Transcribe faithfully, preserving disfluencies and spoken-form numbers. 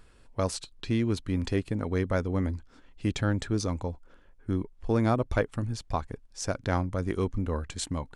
Whilst tea was being taken away by the women, he turned to his uncle, who, pulling out a pipe from his pocket, sat down by the open door to smoke.